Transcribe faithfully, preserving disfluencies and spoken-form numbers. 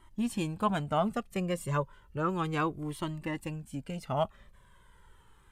以前國民黨執政嘅時候，兩岸有互信嘅政治基礎。